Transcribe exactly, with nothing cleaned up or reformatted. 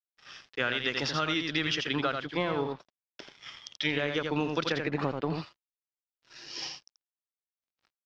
तैयारी देखें सारी इतनी भी शटरिंग कर चुके हैं, वो इतनी रह गई। आपको मैं ऊपर चढ़ के दिखाता हूँ।